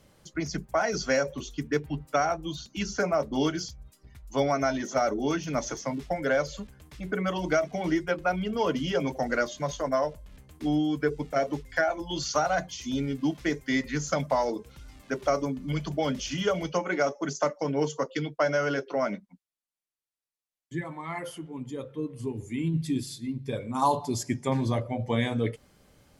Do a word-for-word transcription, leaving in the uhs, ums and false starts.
os principais vetos que deputados e senadores vão analisar hoje na sessão do Congresso, em primeiro lugar com o líder da minoria no Congresso Nacional, o deputado Carlos Zaratini, do P T de São Paulo. Deputado, muito bom dia, muito obrigado por estar conosco aqui no painel eletrônico. Bom dia, Márcio, bom dia a todos os ouvintes e internautas que estão nos acompanhando aqui